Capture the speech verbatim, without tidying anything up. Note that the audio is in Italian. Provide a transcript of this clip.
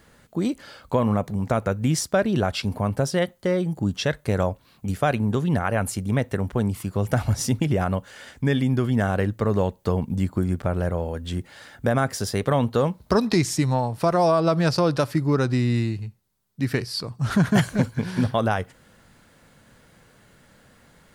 Qui con una puntata dispari, la cinquantasette, in cui cercherò di far indovinare, anzi di mettere un po' in difficoltà Massimiliano nell'indovinare il prodotto di cui vi parlerò oggi. Beh, Max, sei pronto? Prontissimo, farò la mia solita figura di, di fesso. No, dai.